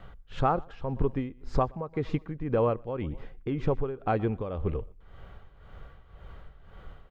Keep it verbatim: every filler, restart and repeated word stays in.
SAARC সম্প্রতি সাফমাকে স্বীকৃতি দেওয়ার পরই এই সফরের আয়োজন করা হলো।